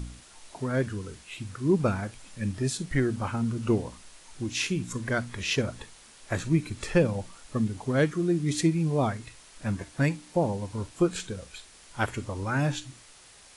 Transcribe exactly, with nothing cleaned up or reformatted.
Gradually she drew back and disappeared behind the door, which she forgot to shut, as we could tell from the gradually receding light and the faint fall of her footsteps after the last